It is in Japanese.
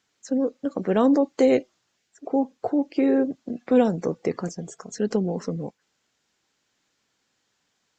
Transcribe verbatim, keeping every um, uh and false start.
その、なんかブランドって、高、高級ブランドっていう感じなんですか？それとも、その、